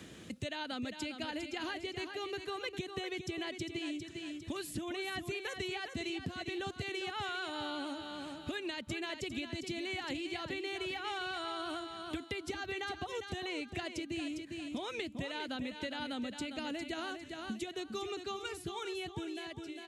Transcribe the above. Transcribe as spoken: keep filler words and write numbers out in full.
तेरा दा मच्चे काले जहाज दे कुम कुम किते विच नचदी हो सुनिया सी वधिया तरीफा दिलो तेरिया हो नच नच गिद्ध चले आई जावे नेरिया टुट जावे ना बोतले कचदी हो मित्रा दा मित्रा दा मच्चे काले जहाज जद कुम कुम सोनिए तू नच।